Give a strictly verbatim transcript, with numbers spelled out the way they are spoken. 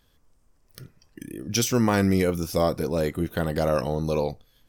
just remind me of the thought that like we've kind of got our own little